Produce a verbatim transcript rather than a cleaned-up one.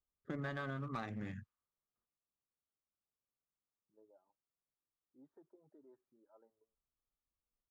foi melhorando mais mesmo. Legal. E você tem interesse, além